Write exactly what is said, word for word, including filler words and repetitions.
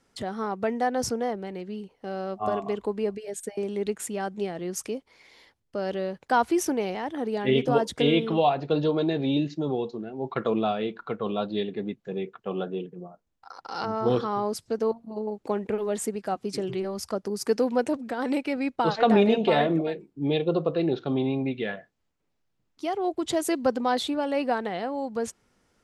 अच्छा हाँ, बंडाना सुना है मैंने भी, अ, पर मेरे हाँ। को भी अभी ऐसे लिरिक्स याद नहीं आ रहे उसके। पर काफी सुने हैं यार हरियाणवी एक तो वो आजकल। एक वो आजकल जो मैंने रील्स में बहुत सुना है, वो खटोला, एक खटोला जेल के भीतर, एक खटोला जेल के बाहर। आ, वो हाँ, उस पे तो वो कंट्रोवर्सी भी काफी चल रही है उसका, तो उसके तो मतलब गाने के भी उसका पार्ट आ रहे हैं, मीनिंग क्या है? पार्ट मे, वन। मेरे को तो पता ही नहीं उसका मीनिंग भी क्या है। यार वो कुछ ऐसे बदमाशी वाला ही गाना है वो बस।